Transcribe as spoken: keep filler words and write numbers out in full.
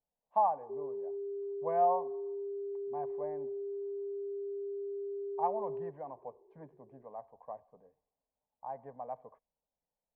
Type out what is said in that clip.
Hallelujah. Well, my friends, I want to give you an opportunity to give your life to Christ today. I gave my life to Christ.